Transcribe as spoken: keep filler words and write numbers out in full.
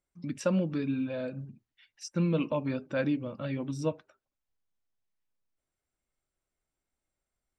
بيتسموا بالسم الأبيض تقريبا، أيوه بالظبط.